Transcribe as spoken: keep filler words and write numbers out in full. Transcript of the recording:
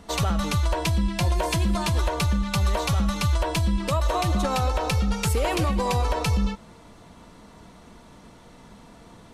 बाबू अभिषेक बाबू Amresh बाबू तपन चक same नगर।